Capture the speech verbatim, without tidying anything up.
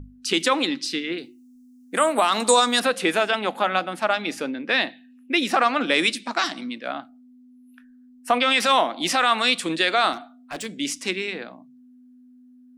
재정일치 이런 왕도하면서 제사장 역할을 하던 사람이 있었는데, 근데 이 사람은 레위 지파가 아닙니다. 성경에서 이 사람의 존재가 아주 미스테리예요.